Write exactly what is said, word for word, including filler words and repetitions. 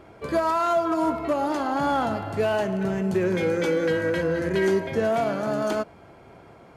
Kau lupakan menderita.